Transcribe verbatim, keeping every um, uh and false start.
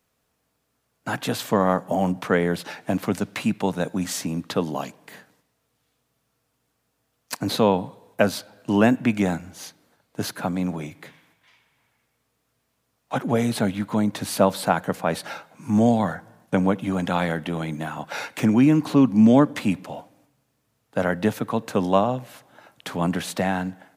Not just for our own prayers and for the people that we seem to like. And so, as Lent begins this coming week, what ways are you going to self-sacrifice more than what you and I are doing now? Can we include more people that are difficult to love, to understand,